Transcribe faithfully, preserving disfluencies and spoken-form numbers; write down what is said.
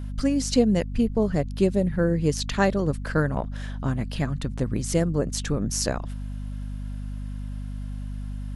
pleased him that people had given her his title of colonel on account of the resemblance to himself.